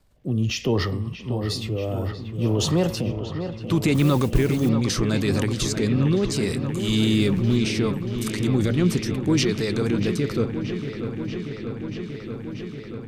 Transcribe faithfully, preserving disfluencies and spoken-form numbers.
уничтожим новостью о его смерти. Тут я немного прерву Мишу на этой трагической ноте, и мы еще к нему вернемся чуть позже. Это я говорю для тех, кто...